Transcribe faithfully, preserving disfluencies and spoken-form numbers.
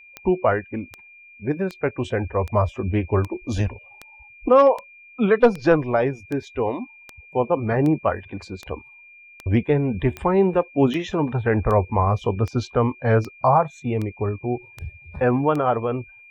two particle with respect to center of mass should be equal to zero. Now, let us generalize this term for the many particle system. We can define the position of the center of mass of the system as R C M equal to M one R one